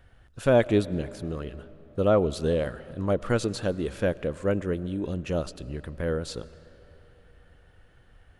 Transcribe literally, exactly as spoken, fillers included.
The fact is, Maximilian, that I was there, and my presence had the effect of rendering you unjust in your comparison.